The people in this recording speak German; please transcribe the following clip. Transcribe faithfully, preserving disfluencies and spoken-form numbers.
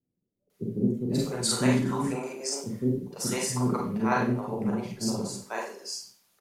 Es wurde zu Recht darauf hingewiesen, dass Risikokapital in Europa nicht besonders verbreitet ist.